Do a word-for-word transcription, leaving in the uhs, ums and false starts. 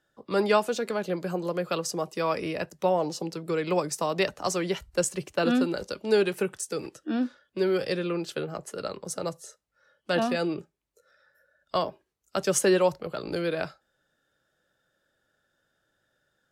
Men jag försöker verkligen behandla mig själv som att jag är ett barn som typ går i lågstadiet. Alltså jättestrikta rutiner. Mm. Typ. Nu är det fruktstund. Mm. Nu är det lunch vid den här tiden. Och sen att verkligen... Ja. ja, att jag säger åt mig själv. Nu är det...